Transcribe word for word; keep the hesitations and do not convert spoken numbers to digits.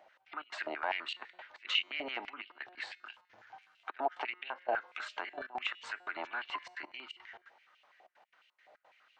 Мы не сомневаемся, сочинение будет написано, потому что ребята постоянно учатся понимать и ценить